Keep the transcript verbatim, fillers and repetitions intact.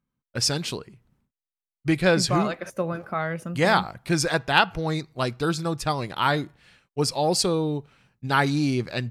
essentially. Because you bought who, like a stolen car or something. Yeah, because at that point, like, there's no telling. I was also naive and